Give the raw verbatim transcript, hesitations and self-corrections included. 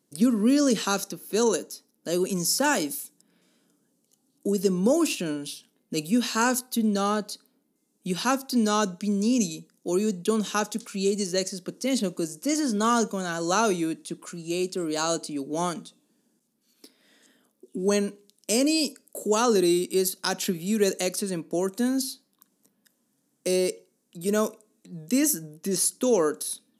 You really have to feel it, like inside. With emotions, like you have to not, you have to not be needy, or you don't have to create this excess potential, because this is not going to allow you to create the reality you want. When any quality is attributed excess importance, uh, you know, this distorts